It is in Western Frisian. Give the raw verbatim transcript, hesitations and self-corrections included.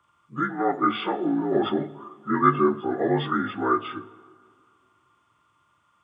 Dien man is sa ûnnoazel, je lit him fan alles wiis meitsje.